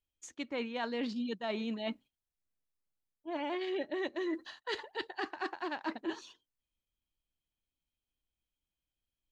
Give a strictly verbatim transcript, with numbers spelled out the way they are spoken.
que teria alergia daí, né? É.